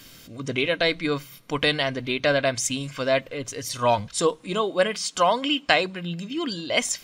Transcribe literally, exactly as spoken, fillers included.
the data type you have put in and the data that I'm seeing for that, it's it's wrong. So, you know, when it's strongly typed, it'll give you less